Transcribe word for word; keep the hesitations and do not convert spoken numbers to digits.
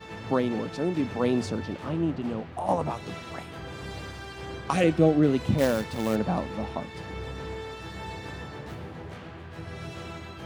brain works. I'm going to be a brain surgeon. I need to know all about the brain. I don't really care to learn about the heart.